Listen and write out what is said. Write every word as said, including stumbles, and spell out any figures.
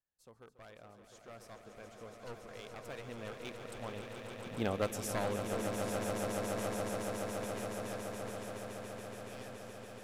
So hurt by um, stress off the bench going oh for eight. Outside of him, they were eight for twenty. You know, that's a solid.